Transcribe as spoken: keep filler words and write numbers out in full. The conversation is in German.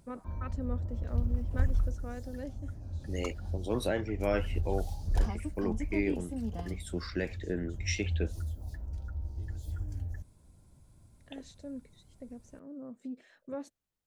Mathe mochte ich auch nicht. Mag ich bis heute nicht. Nee, und sonst eigentlich war ich auch eigentlich voll okay und nicht so schlecht in Geschichte. Das stimmt, Geschichte gab es ja auch noch. Wie, was